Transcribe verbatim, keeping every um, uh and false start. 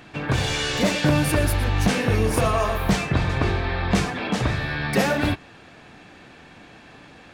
Get those espadrilles off.